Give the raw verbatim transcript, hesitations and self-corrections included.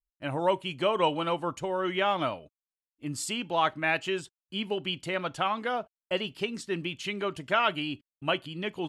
and Hiroki Goto went over Toru Yano. In C block matches, Evil beat Tama Tonga, Eddie Kingston beat Shingo Takagi, Mikey Nicholls